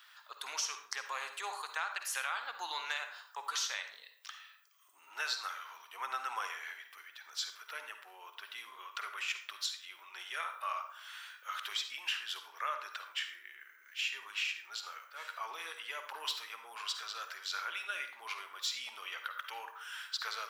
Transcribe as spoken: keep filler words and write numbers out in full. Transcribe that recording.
Тому що для багатьох театрів це реально було не по кишені. Не знаю, Володя, у мене немає відповіді на це питання, бо тоді треба, щоб тут сидів не я, а хтось інший з облради там чи ще вище, не знаю, так? Але я просто, я можу сказати взагалі, навіть можу емоційно, як актор, сказати,